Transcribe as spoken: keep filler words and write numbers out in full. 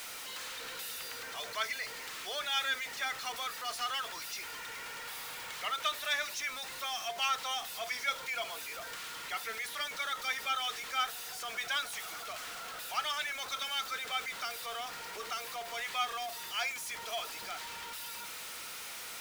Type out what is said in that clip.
कहले मो नारे मिथ्या खबर प्रसारण होइछि। गणतंत्र हेउछि मुक्त अबाध अभिव्यक्तिर मंदिर। कैप्टेन मिश्रंकर कहिबार अधिकार संविधान स्वीकृत। मानहानि मोकदमा करिबा भी तांकर ओ तांक परिवार आईन सिद्ध अधिकार।